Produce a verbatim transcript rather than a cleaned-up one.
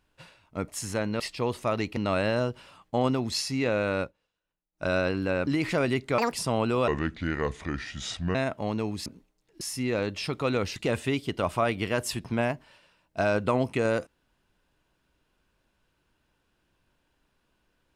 un artisanat, petite chose, faire des cannes de Noël. On a aussi euh, euh, le, les chevaliers de Coq qui sont là. Avec les rafraîchissements. On a aussi, aussi euh, du chocolat chaud café qui est offert gratuitement. Euh, donc... Euh,